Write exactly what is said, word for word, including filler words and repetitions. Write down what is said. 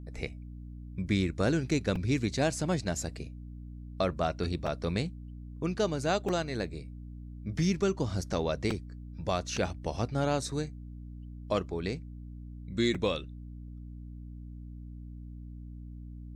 थे। बीरबल उनके गंभीर विचार समझ ना सके और बातों ही बातों में उनका मजाक उड़ाने लगे। बीरबल को हंसता हुआ देख बादशाह बहुत नाराज हुए और बोले, बीरबल,